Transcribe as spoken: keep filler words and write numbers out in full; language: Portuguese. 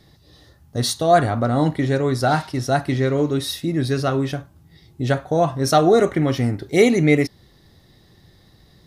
da história. Abraão que gerou Isaac, Isaac gerou dois filhos, Esaú e Jacó. Esaú era o primogênito. Ele merecia